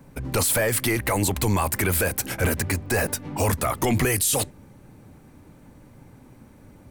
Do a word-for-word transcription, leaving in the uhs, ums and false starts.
Dat is vijf keer kans op tomaatcrevet. Red ik het tijd. Horta, compleet zot.